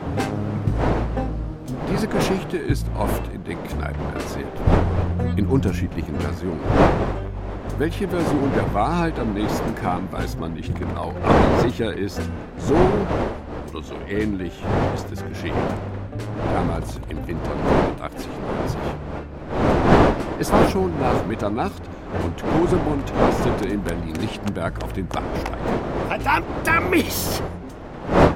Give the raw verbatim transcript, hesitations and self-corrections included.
Diese Geschichte ist oft in den Kneipen erzählt worden, in unterschiedlichen Versionen. Welche Version der Wahrheit am nächsten kam, weiß man nicht genau, aber sicher ist, so oder so ähnlich ist es geschehen. Damals im Winter neunundachtzig neunzig. Es war schon nach Mitternacht und Kosemund hastete in Berlin-Lichtenberg auf den Bahnsteig. Verdammter Mist!